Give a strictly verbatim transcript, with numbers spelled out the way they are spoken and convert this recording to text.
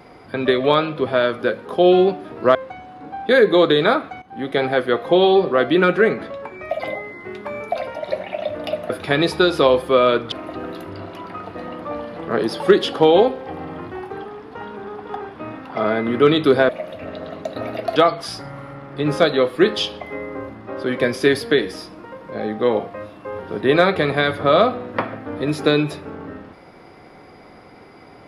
and they want to have that cold Ribena. Here you go, Dana. You can have your cold Ribena drink. Have canisters of uh, right, it's fridge cold, and you don't need to have jugs inside your fridge, so you can save space. There you go. So Dana can have her instant